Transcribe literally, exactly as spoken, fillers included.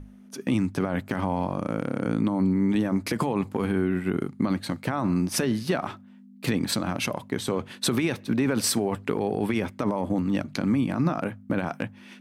inte verkar ha någon egentlig koll på hur man liksom kan säga kring sådana här saker. Så, så vet, det är väldigt svårt att, att veta vad hon egentligen menar med det här.